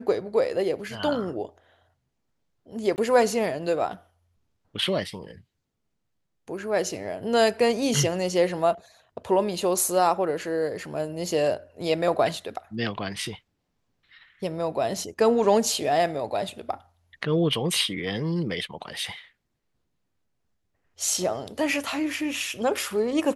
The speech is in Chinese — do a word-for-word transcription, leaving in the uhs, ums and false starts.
鬼不鬼的，也不是动啊，物，也不是外星人，对吧？不是外星人。不是外星人，那跟异形那些什么普罗米修斯啊，或者是什么那些也没有关系，对吧？没有关系，也没有关系，跟物种起源也没有关系，对吧？跟物种起源没什么关系。行，但是它又是是能属于一个